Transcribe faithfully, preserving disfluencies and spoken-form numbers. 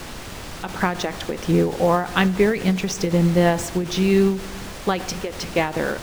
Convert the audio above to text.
a project with you, or I'm very interested in this, would you like to get together?